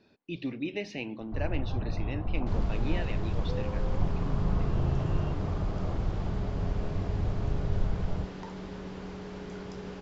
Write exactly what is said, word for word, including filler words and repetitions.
Iturbide se encontraba en su residencia en compañía de amigos cercanos.